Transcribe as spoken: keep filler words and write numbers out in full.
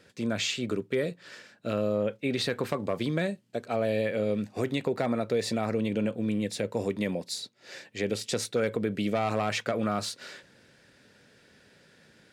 v té naší grupě, uh, i když se jako fakt bavíme, tak ale um, hodně koukáme na to, jestli náhodou někdo neumí něco jako hodně moc. Že dost často jakoby bývá hláška u nás,